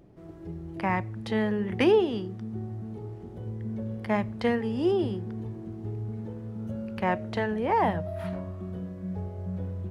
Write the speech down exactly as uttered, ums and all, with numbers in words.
capital D, capital E, capital F,